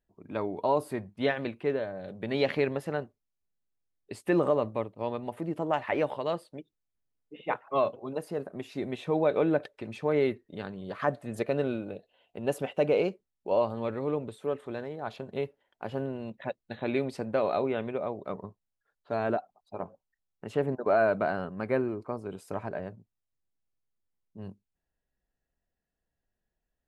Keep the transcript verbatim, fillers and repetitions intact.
لو قاصد يعمل كده بنية خير مثلا، استيل غلط برضه. هو المفروض يطلع الحقيقة وخلاص. مش مش يعني اه والناس هي مش مش هو يقول لك، مش هو ي- يعني يحدد اذا كان ال... الناس محتاجة ايه، واه هنوريه لهم بالصورة الفلانية عشان ايه، عشان نخ- نخليهم يصدقوا او يعملوا او او أو. فلا بصراحة انا شايف انه بقى بقى مجال قذر الصراحة الايام دي. مم.